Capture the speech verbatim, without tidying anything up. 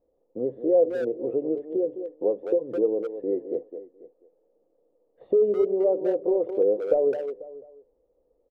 не связанный уже ни с кем во всем белом свете. Все его неладное прошлое осталось